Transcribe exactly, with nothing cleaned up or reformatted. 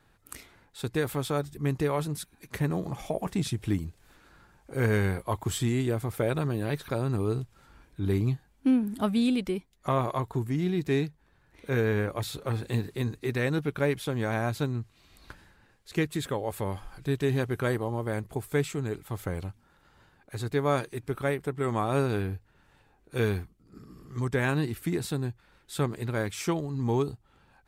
Så derfor så er det, men det er også en kanon hård disciplin øh, at kunne sige, at jeg er forfatter, men jeg har ikke skrevet noget længe. Mm, og hvile i det. Og, og kunne hvile i det. Øh, og og en, et andet begreb, som jeg er sådan skeptisk overfor, det er det her begreb om at være en professionel forfatter. Altså det var et begreb, der blev meget øh, øh, moderne i firserne, som en reaktion mod